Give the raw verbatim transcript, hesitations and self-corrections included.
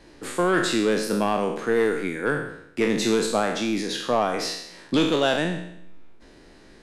referred to as the model prayer here, given to us by Jesus Christ. Luke eleven,